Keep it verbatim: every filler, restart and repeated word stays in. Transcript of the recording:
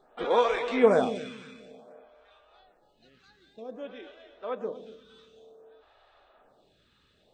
ਓਏ ਕੀ ਹੋਇਆ ਤਵੱਜੋ ਜੀ ਤਵੱਜੋ